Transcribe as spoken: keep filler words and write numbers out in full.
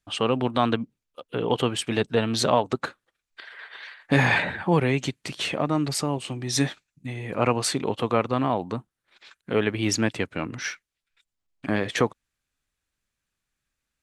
Sonra buradan da e, otobüs biletlerimizi aldık. Eh, oraya gittik. Adam da sağ olsun bizi e, arabasıyla otogardan aldı. Öyle bir hizmet yapıyormuş. E, çok